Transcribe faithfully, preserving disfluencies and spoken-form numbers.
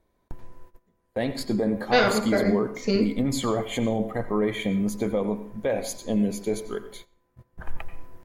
Thanks to Benkovsky's oh, work, See? the insurrectional preparations developed best in this district.